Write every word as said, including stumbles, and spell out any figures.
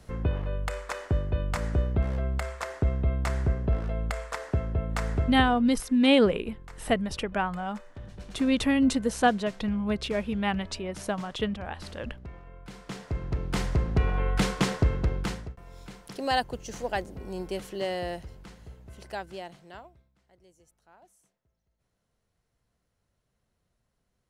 "Now, Miss Maylie," said Mister Brownlow, "to return to the subject in which your humanity is so much interested." كما راكم تشوفوا غادي ندير في في الكافيار هنا هاد لي زيستراس.